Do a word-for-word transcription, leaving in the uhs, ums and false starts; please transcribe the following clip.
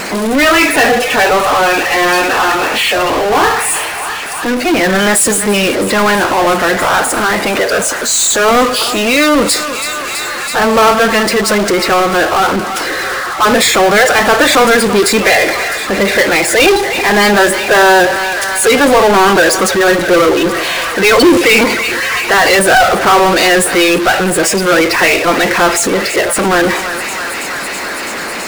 I'm really excited to try those on and um, show looks. Okay, and then this is the Dylan Oliver dress, and I think it is so cute. I love the vintage like detail of it um, on the shoulders. I thought the shoulders would be too big, but they fit nicely. And then the, the sleeve is a little long, but it's supposed to be like billowy. The only thing that is a problem is the buttons. This is really tight on the cuff, so you have to get someone